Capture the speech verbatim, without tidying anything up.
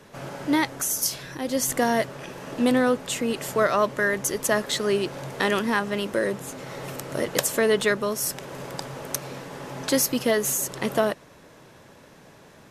Next, I just got mineral treat for all birds. It's actually, I don't have any birds, but it's for the gerbils. Just because I thought